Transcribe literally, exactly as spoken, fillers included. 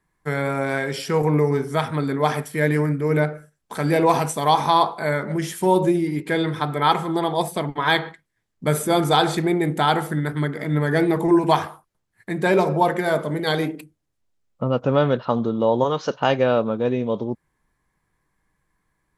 في الشغل والزحمة اللي الواحد فيها اليومين دول تخليها الواحد صراحة آه، مش فاضي يكلم حد. أنا عارف إن أنا مقصر معاك، بس ما تزعلش مني. أنت عارف إن مج- إن مجالنا كله ضحك. أنت إيه الأخبار كده؟ طمني عليك. انا تمام الحمد لله، والله نفس الحاجه، مجالي مضغوط.